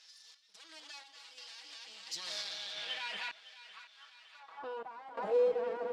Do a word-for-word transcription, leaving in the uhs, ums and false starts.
जय